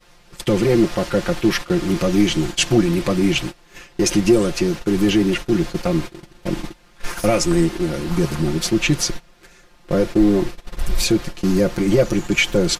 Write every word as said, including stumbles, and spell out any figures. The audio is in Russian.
в то время, пока катушка неподвижна, шпуля неподвижна. Если делать при движении шпули, то там, там разные беды могут случиться. Поэтому все-таки я, я предпочитаю